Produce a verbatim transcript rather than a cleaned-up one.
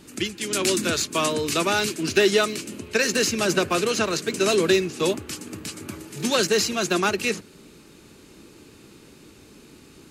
vint-i-una voltes pel davant, us dèiem, tres dècimes de Pedrosa respecte de Lorenzo, dues dècimes de Márquez